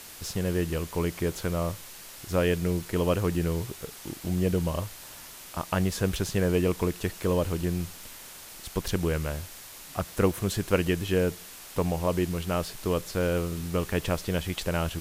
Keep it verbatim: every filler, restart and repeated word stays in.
přesně nevěděl, kolik je cena za jednu kilowatthodinu u mě doma. A ani jsem přesně nevěděl, kolik těch kilowatthodin spotřebujeme. A troufnu si tvrdit, že to mohla být možná situace velké části našich čtenářů,